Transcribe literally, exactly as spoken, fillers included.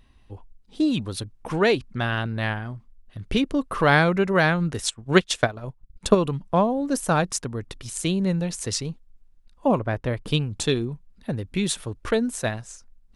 He was a great man now, and people crowded around this rich fellow, told him all the sights that were to be seen in their city, all about their king too, and the beautiful princess.